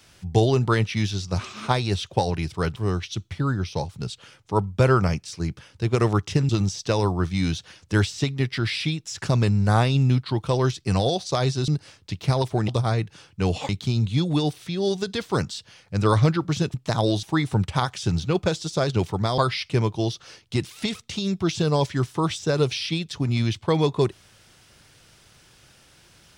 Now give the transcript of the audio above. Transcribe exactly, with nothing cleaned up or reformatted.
Boll and Branch uses the highest quality thread for their superior softness, for a better night's sleep. They've got over ten stellar reviews. Their signature sheets come in nine neutral colors in all sizes to California-hide. No hiking. You will feel the difference. And they're one hundred percent free from toxins, no pesticides, no formaldehyde, harsh chemicals. Get fifteen percent off your first set of sheets when you use promo code